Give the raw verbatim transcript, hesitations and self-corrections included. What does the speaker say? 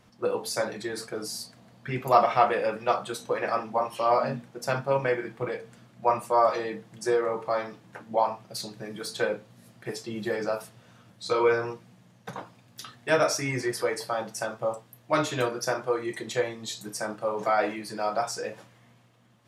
little percentages, because people have a habit of not just putting it on one forty, the tempo. Maybe they put it one forty, zero point one or something just to piss D Js off. So um, yeah, that's the easiest way to find a tempo. Once you know the tempo, you can change the tempo by using Audacity.